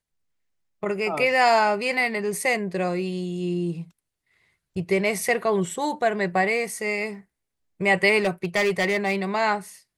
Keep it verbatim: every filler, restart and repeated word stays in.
porque Ah, queda bien en el centro y, y tenés cerca un súper, me parece. Mira, tenés el hospital italiano ahí nomás.